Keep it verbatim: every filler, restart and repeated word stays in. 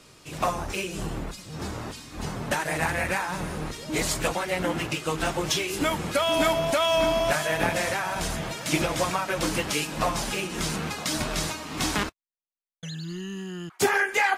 R E Da da da da da. It's the one and only Eagle Double G. Snoop Dogg. Snoop Dogg. Da da da da da. You know I'm mobbing with the D R E. Turn down